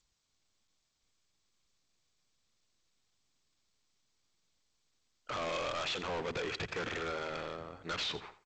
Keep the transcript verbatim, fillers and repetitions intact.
آه عشان هو بدأ يفتكر آه نفسه.